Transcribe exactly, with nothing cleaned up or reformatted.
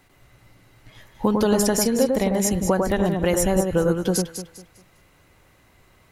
Junto a la estación de trenes se encuentra la empresa de productos